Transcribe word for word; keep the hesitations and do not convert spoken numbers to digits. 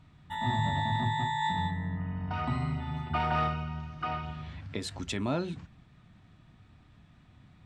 ¿Escuché mal?